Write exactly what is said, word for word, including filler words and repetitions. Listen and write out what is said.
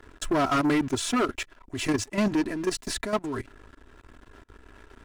That's why I made the search, which has ended in this discovery.